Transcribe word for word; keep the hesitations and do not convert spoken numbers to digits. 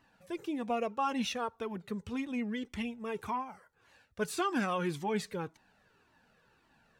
thinking about a body shop that would completely repaint my car. But somehow his voice got